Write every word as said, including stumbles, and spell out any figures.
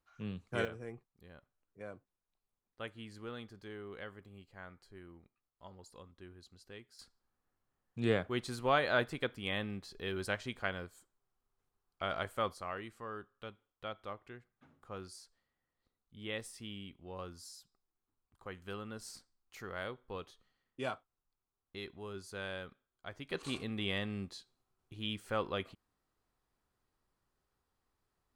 mm. kind yeah. of thing. Yeah, yeah. Like he's willing to do everything he can to almost undo his mistakes. Yeah, which is why I think at the end it was actually kind of I, I felt sorry for that that doctor, because yes, he was quite villainous throughout, but yeah, it was. Uh, I think at the in the end, he felt like